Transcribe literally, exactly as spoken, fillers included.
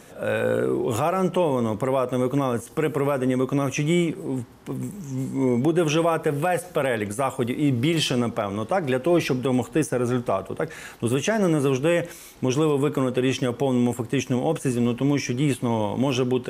гарантовано приватний виконавець при проведенні виконавчих дій буде вживати весь перелік заходів і більше, напевно, так, для того, щоб домогтися результату. Так? Ну, звичайно, не завжди можливо виконати рішення в повному фактичному обсязі, ну, тому що дійсно може бути